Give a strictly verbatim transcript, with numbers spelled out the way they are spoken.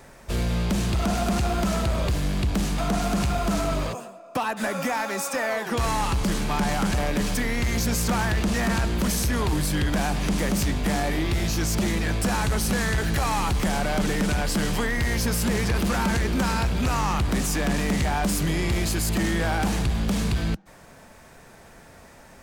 Под ногами стекло, ты мое электричество, не отпущу тебя категорически, не так уж легко. Корабли наши вычислить, отправить на дно, ведь они космические.